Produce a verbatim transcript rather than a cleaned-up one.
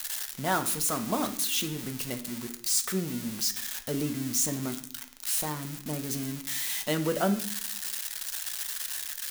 Now, for some months, she had been connected with Screams, a leading cinema fan magazine, and would un...